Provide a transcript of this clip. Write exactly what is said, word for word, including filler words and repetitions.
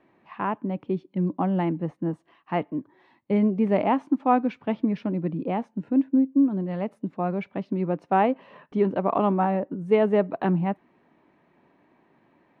hartnäckig im Online-Business halten. In dieser ersten Folge sprechen wir schon über die ersten fünf Mythen und in der letzten Folge sprechen wir über zwei, die uns aber auch nochmal sehr, sehr am Herzen